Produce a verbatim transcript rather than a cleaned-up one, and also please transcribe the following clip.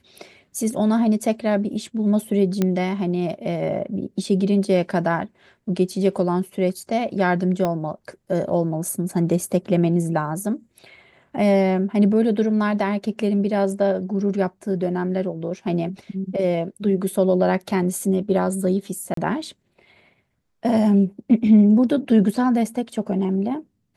Siz ona, hani, tekrar bir iş bulma sürecinde, hani, eee, bir işe girinceye kadar bu geçecek olan süreçte yardımcı olmak eee, olmalısınız. Hani, desteklemeniz lazım. Eee, hani, böyle durumlarda erkeklerin biraz da gurur yaptığı dönemler olur. Hani, eee, duygusal olarak kendisini biraz zayıf hisseder. Eee, burada duygusal destek çok önemli.